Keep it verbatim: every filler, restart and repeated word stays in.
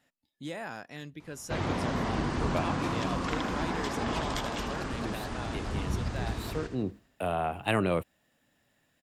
Yeah, and because segments are fun, talking about good writers and all of that learning that uh, comes with that. Certain, uh, I don't know if